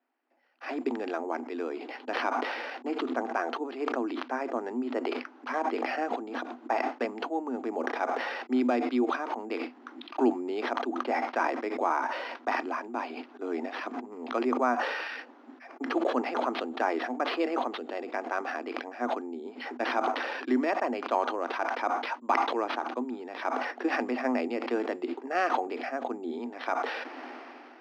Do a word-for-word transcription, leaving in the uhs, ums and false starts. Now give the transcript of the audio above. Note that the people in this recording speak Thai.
ให้เป็นเงินรางวัลไปเลยนะครับในจุดต่างๆทั่วประเทศเกาหลีใต้ตอนนั้นมีแต่เด็กภาพเด็กห้าคนนี้ครับแปะเต็มทั่วเมืองไปหมดครับมีใบปลิวภาพของเด็กกลุ่มนี้ครับถูกแจกจ่ายไปกว่าแปดล้านใบเลยนะครับก็เรียกว่าทุกคนให้ความสนใจทั้งประเทศให้ความสนใจในการตามหาเด็กทั้งห้าคนนี้นะครับหรือแม้แต่ในจอโทรทัศน์ครับบัตรโทรศัพท์ก็มีนะครับคือหันไปทางไหนเนี่ยเจอแต่เด็กหน้าของเด็กห้าคนนี้นะครับ